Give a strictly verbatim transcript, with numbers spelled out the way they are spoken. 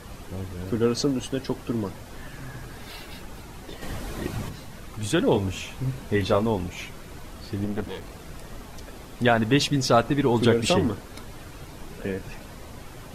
Floresa'nın üstüne çok durma. Güzel olmuş. Heyecanlı olmuş. Sevindim. Yani beş bin saatte bir olacak Floresa bir şey. Mı? Evet.